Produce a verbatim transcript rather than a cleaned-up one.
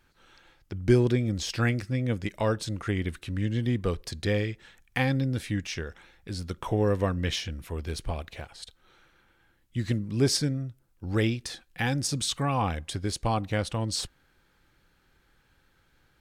the building and strengthening of the arts and creative community both today and in the future is at the core of our mission for this podcast. You can listen, rate, and subscribe to this podcast on Spotify.